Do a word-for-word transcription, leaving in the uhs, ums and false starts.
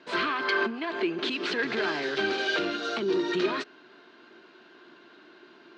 Hot, nothing keeps her drier. And with the